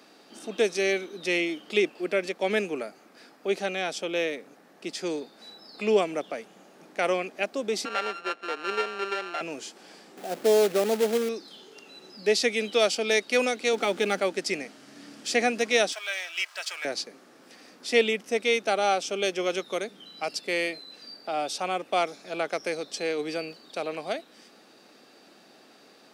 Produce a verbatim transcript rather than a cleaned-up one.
ফুটেজের যেই ক্লিপ ওটার যে কমেন্টগুলো ওইখানে আসলে কিছু ক্লু আমরা পাই। কারণ এত বেশি মানুষ দেখলো, মিলিয়ন মিলিয়ন মানুষ, এত জনবহুল দেশে কিন্তু আসলে কেউ না কেউ কাউকে না কাউকে চিনে, সেখান থেকে আসলে লিডটা চলে আসে। সেই লিড থেকেই তারা আসলে যোগাযোগ করে। আজকে সানারপাড় এলাকাতে হচ্ছে অভিযান চালানো হয়।